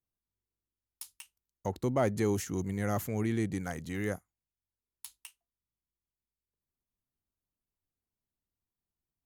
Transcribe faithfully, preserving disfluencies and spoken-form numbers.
October jẹ́ oṣù òmìnira fún orílẹ̀-èdè Nàìjíríà.